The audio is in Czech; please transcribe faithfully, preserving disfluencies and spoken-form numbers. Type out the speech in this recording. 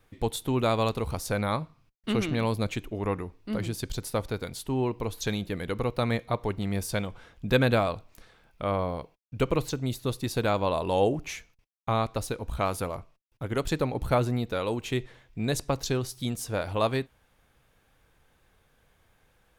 Pod stůl dávala trocha sena, což mm. mělo značit úrodu. Mm. Takže si představte ten stůl prostřený těmi dobrotami a pod ním je seno. Jdeme dál. Uh, doprostřed místnosti se dávala louč a ta se obcházela. A kdo při tom obcházení té louči nespatřil stín své hlavy,